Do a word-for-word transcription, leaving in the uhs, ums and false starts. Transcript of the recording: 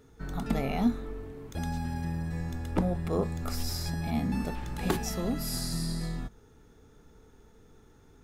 up there. More books and the pencils.